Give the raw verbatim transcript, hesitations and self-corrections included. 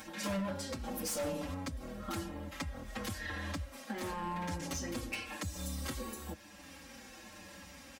toilet obviously. And I think